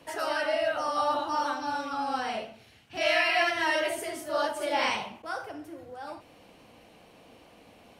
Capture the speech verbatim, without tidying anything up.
Toru o Hongongoi. Here are your notices for today. Welcome to Well.